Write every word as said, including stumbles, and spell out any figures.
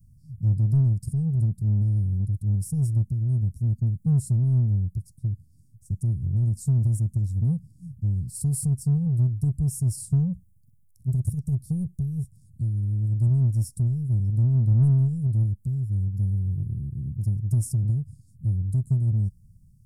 Euh, de Donald Trump, dont on, dont on cesse de parler depuis maintenant une semaine, parce que c'était l'élection des États-Unis, euh, ce sentiment de dépossession, d'être attaqué par euh, la demande d'histoire et la demande de mémoire de la part euh, des, des descendants euh, de colonies.